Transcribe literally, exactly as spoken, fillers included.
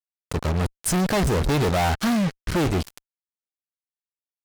とか、まあ、追加回数が増えれば、増えてき